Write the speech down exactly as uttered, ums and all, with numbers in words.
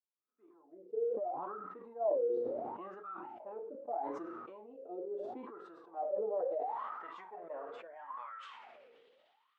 For one hundred fifty dollars, and is about half the price of any other speaker system out there in the market that you can mount your handlebars.